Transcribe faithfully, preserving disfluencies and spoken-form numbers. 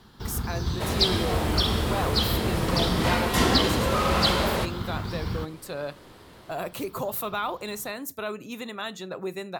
and material wealth in their reality. This is the thing that they're going to uh, kick off about, in a sense. But I would even imagine that within that